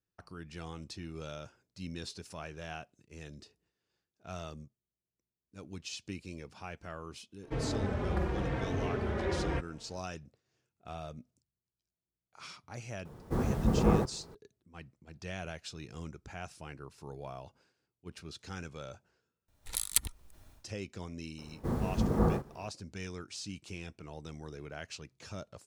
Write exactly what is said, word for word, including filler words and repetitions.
brokerage on to uh, demystify that. And um, which, speaking of high power cylinder, Lockridge cylinder and slide, um, I had I had the chance. My my dad actually owned a Pathfinder for a while, which was kind of a take on the Austin, Austin Baylor C Camp and all them, where they would actually cut a